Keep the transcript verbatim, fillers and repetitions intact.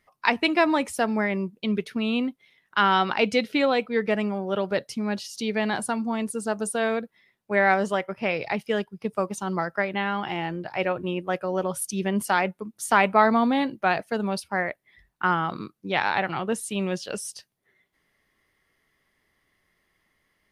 I think I'm like somewhere in, in between. Um, I did feel like we were getting a little bit too much Steven at some points this episode, where I was like, okay, I feel like we could focus on Mark right now, and I don't need like a little Steven side sidebar moment. But for the most part, um, yeah, I don't know. This scene was just